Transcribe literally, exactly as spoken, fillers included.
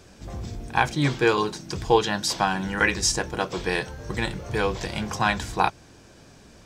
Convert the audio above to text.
After you build the pole jam spine and you're ready to step it up a bit, we're going to build the inclined flap.